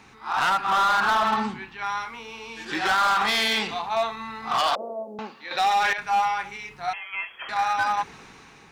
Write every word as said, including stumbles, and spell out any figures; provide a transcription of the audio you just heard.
आत्मानं सृजामि सृजामि अहं यदा यदा हि